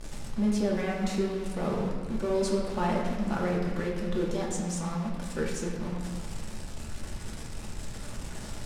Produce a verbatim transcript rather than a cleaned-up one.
Mitya ran to and fro. The girls were quiet and got ready to break into a dancing song at the first signal.